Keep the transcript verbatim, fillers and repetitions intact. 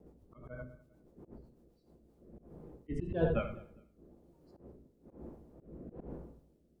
Okay. Is it dead though?